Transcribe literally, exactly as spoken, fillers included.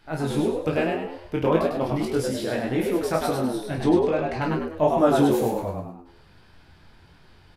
Also Sodbrennen bedeutet noch nicht, dass ich einen Reflux habe, sondern ein Sodbrennen kann auch mal so vorkommen.